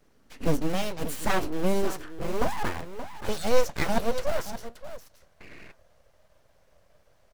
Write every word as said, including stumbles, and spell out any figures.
His name itself means Lord. He is our twist.